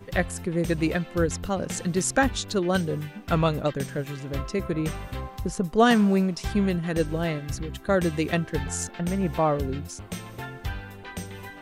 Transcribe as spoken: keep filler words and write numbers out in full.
excavated the emperor's palace and dispatched to London, among other treasures of antiquity, the sublime winged human-headed lions which guarded the entrance and many bas-reliefs.